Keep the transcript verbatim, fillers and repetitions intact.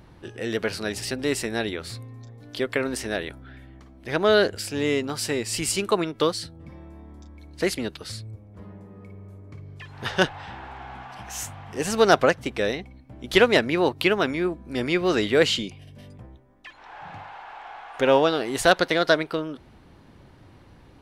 El de personalización de escenarios. Quiero crear un escenario. Dejámosle, no sé, sí, cinco minutos. seis minutos. Esa es buena práctica, ¿eh? Y quiero mi amiibo, quiero mi amiibo, mi amiibo de Yoshi. Pero bueno, y estaba platicando también con...